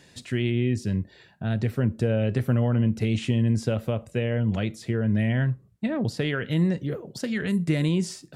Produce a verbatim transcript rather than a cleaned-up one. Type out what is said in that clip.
trees and uh, different uh, different ornamentation and stuff up there, and lights here and there. Yeah, we'll say you're in. You're, we'll say you're in Denny's